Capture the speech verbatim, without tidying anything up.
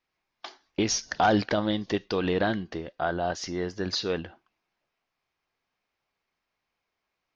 Es altamente tolerante a la acidez del suelo.